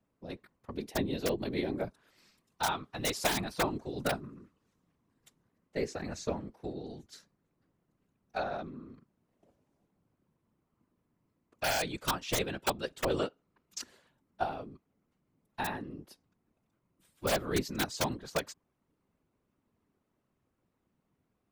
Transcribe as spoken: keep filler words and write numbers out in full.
like probably ten years old, maybe younger. Um, and they sang a song called, um, they sang a song called, um, uh, You Can't Shave in a Public Toilet. Um, and for whatever reason, that song just like